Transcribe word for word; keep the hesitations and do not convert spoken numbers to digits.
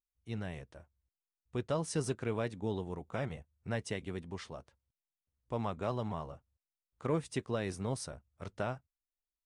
И на это. Пытался закрывать голову руками, натягивать бушлат. Помогало мало. Кровь текла из носа, рта.